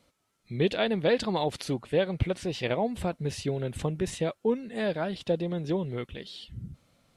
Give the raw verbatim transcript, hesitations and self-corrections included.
Mit einem Weltraumaufzug wären plötzlich Raumfahrtmissionen von bisher unerreichter Dimension möglich.